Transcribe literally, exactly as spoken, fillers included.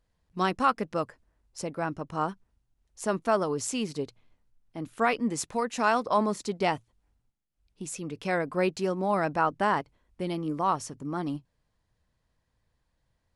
"My pocketbook," said Grandpapa. "Some fellow has seized it, and frightened this poor child almost to death. He seemed to care a great deal more about that than any loss of the money."